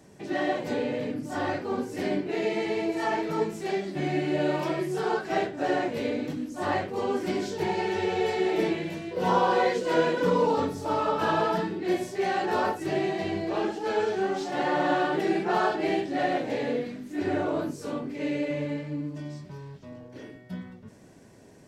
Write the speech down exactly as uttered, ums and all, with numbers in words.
Der Himmel zeig uns den Weg, zeig uns den Weg, uns zur Krippe hin, zeig, wo sie steht. Leuchte du uns voran, bis wir dort sehen, leuchte du Stern über Bethlehem, für uns zum Kind.